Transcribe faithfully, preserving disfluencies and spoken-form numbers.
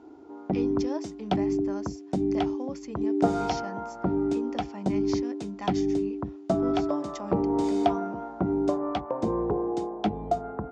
Angels investors that hold senior positions in the financial industry also joined the round.